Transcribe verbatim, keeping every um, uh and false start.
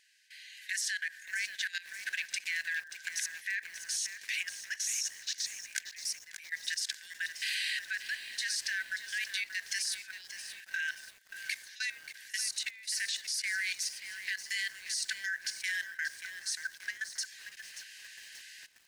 It's done a great job putting together this fabulous pamphlet introducing them here in just a moment. But let me just uh, remind you that this will uh, conclude this two-session series, and then we start in our focus for Lent.